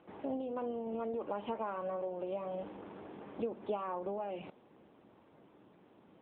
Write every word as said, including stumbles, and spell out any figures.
ช่วงนี้มันมันหยุดราชการนะรู้หรือยังหยุดยาวด้วย